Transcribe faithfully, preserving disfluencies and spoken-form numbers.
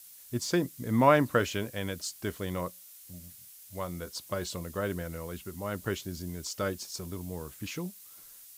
It seemed, in my impression, and it's definitely not one that's based on a great amount of knowledge, but my impression is in the States it's a little more official.